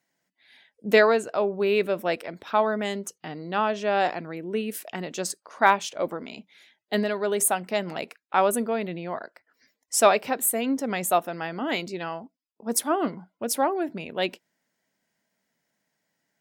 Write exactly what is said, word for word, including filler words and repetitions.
There was a wave of like empowerment and nausea and relief, and it just crashed over me. And then it really sunk in, like I wasn't going to New York. So I kept saying to myself in my mind, you know, what's wrong? What's wrong with me? Like,